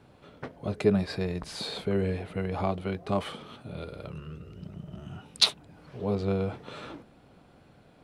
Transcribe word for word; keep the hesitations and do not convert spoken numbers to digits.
what can I say? It's very, very hard, very tough. Um, was a